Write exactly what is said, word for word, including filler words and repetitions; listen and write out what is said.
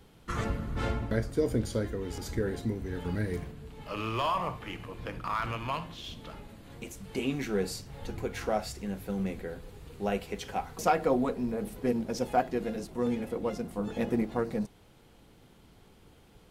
I still think Psycho is the scariest movie ever made. A lot of people think I'm a monster. It's dangerous to put trust in a filmmaker like Hitchcock. Psycho wouldn't have been as effective and as brilliant if it wasn't for Anthony Perkins.